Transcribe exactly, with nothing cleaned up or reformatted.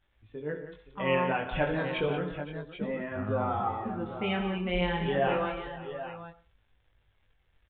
and uh, Kevin has children, Kevin has children, and uh, he's a family man. Yeah, everyone. Yeah.